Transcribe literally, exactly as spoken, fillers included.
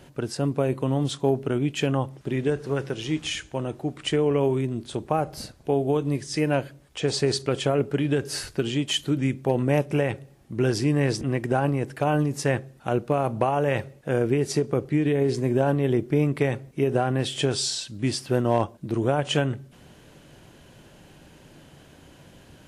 predvsem pa ekonomsko upravičeno prideti v Tržič po nakup čevljev in copat po ugodnih cenah, če se je splačal prideti v Tržič tudi po metle, blazine iz nekdanje tkalnice ali pa bale, ve ce papirja iz nekdanje lepenke, je danes čas bistveno drugačen.